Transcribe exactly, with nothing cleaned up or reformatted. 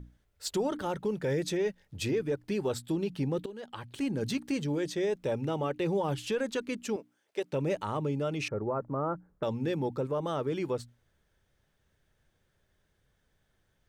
store કારકુન કહે છે, જે વ્યક્તિ વસ્તુની કિંમતોને આટલી નજીકથી જુએ છે તેમના માટે હું આશ્ચર્યચકિત છું કે તમે આ મહિનાની શરૂઆતમાં તમને મોકલવામાં આવેલી વસ્તુ